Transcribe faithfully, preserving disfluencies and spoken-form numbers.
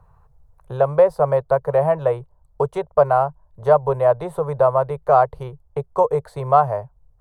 ਲੰਬੇ ਸਮੇਂ ਤੱਕ ਰਹਿਣ ਲਈ ਉਚਿਤ ਪਨਾਹ ਜਾਂ ਬੁਨਿਆਦੀ ਸੁਵਿਧਾਵਾਂ ਦੀ ਘਾਟ ਹੀ ਇੱਕੋ ਇੱਕ ਸੀਮਾ ਹੈ।